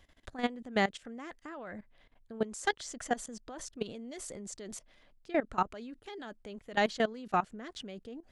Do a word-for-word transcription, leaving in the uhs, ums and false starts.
planned the match from that hour, and when such success has blessed me in this instance, dear papa, you cannot think that I shall leave off matchmaking.